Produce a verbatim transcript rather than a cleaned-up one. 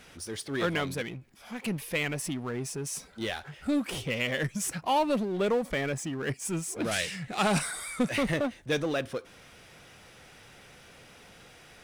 There's three or of gnomes, them. I mean. Fucking fantasy races. Yeah. Who cares? All the little fantasy races. Right. Uh, They're the Leadfoot